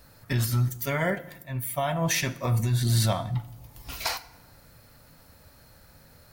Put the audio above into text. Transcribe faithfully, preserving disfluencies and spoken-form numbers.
It is the third and final ship of this design.